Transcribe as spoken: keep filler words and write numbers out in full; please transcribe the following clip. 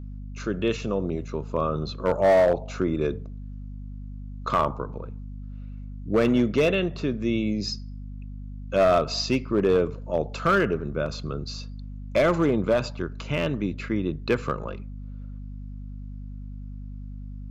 traditional mutual funds are all treated comparably. When you get into these uh, secretive alternative investments, every investor can be treated differently.